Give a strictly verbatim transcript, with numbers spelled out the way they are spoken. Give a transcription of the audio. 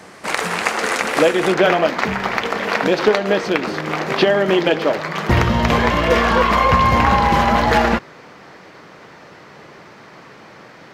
Ladies and gentlemen, Mister and Missus Jeremy Mitchell.